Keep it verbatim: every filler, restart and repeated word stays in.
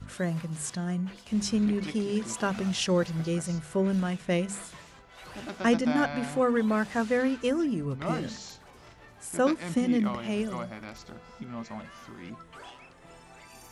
Frankenstein, continued he, stopping short and gazing full in my face, I did not before remark how very ill you appear. Nice. So thin and oh, pale. Go ahead, Esther, even though it's only three.